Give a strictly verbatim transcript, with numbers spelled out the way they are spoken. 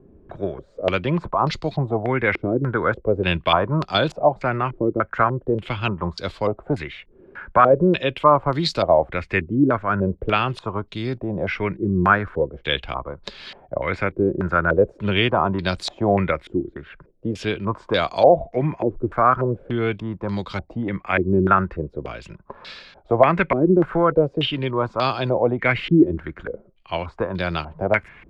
groß. Allerdings beanspruchen sowohl der scheidende U S-Präsident Biden als auch sein Nachfolger Trump den Verhandlungserfolg für sich. Biden etwa verwies darauf, dass der Deal auf einen Plan zurückgehe, den er schon im Mai vorgestellt habe. Er äußerte in seiner letzten Rede an die Nation dazu sich. Diese nutzte er auch, um auf Gefahren für die Demokratie im eigenen Land hinzuweisen. So warnte Biden davor, dass sich in den U S A eine Oligarchie entwickle. Aus der N D R Nachrichtenredaktion.